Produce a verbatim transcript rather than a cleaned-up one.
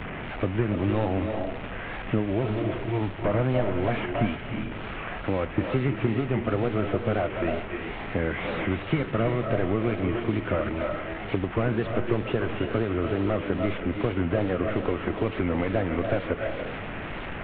подвинув ногу. Ну, поранення важкі. От. І цим людям проводились операції. Швидкі, як правило, перевозили в міську лікарню. І буквально десь потім через ці, коли вже займався більше, кожен день я розшукався хлопців на Майдані, Лутеса.